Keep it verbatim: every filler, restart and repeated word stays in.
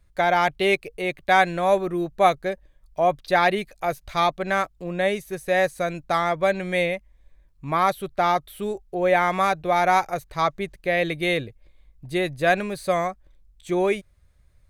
कराटेक एकटा नव रूपक औपचारिक स्थापना उन्नैस सए सताबनमे मासुतात्सु ओयामा द्वारा स्थापित कयल गेल, जे जन्मसँ चोइ